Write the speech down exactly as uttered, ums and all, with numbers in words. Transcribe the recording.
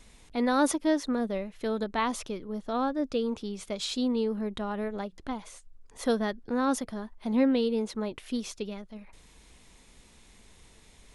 and Nausicaa's mother filled a basket with all the dainties that she knew her daughter liked best, so that Nausicaa and her maidens might feast together.